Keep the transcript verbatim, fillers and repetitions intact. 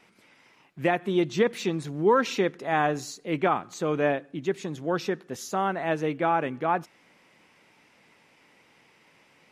that the Egyptians worshipped as a god. So the Egyptians worshipped the sun as a god, and God